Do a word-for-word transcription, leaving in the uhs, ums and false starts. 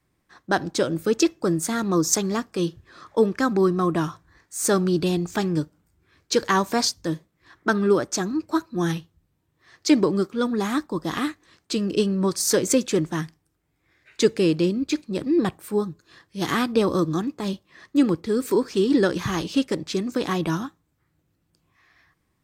Bặm trộn với chiếc quần da màu xanh lá cây, ủng cao bồi màu đỏ, sơ mi đen phanh ngực, chiếc áo vest bằng lụa trắng khoác ngoài. Trên bộ ngực lông lá của gã trình in một sợi dây chuyền vàng. Chưa kể đến chiếc nhẫn mặt vuông gã đeo ở ngón tay như một thứ vũ khí lợi hại khi cận chiến với ai đó.